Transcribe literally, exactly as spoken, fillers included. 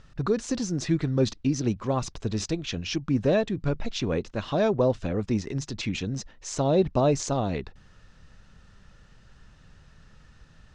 The good citizens who can most easily grasp the distinction should be there to perpetuate the higher welfare of these institutions side by side.